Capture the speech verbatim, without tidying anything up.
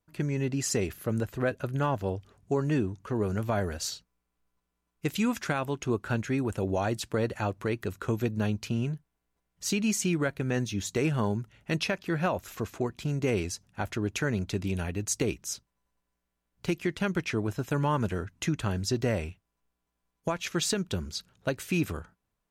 community safe from the threat of novel or new coronavirus. If you have traveled to a country with a widespread outbreak of COVID nineteen, C D C recommends you stay home and check your health for fourteen days after returning to the United States. Take your temperature with a thermometer two times a day. Watch for symptoms like fever,